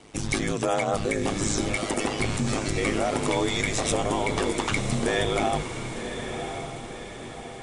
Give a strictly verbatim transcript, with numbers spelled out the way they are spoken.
Ciudades, el arco iris sonoro de la